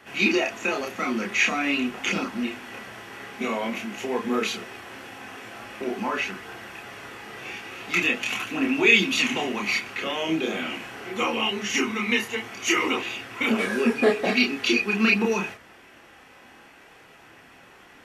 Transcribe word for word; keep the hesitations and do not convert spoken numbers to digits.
You that fella from the train company? No, I'm from Fort Mercer. Fort Mercer? You that one of them Williamson boys? Calm down. Go on, shoot him, mister. Shoot him. You didn't kick with me, boy?